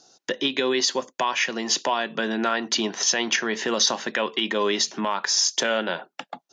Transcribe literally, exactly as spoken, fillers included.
The egoist was partially inspired by the nineteenth century philosophical egoist Max Stirner.